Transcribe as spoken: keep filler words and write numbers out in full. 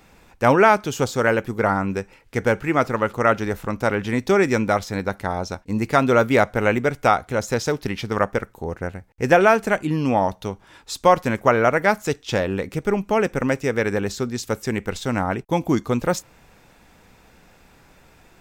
Da un lato sua sorella più grande, che per prima trova il coraggio di affrontare il genitore e di andarsene da casa, indicando la via per la libertà che la stessa autrice dovrà percorrere. E dall'altra il nuoto, sport nel quale la ragazza eccelle, che per un po' le permette di avere delle soddisfazioni personali con cui contrastare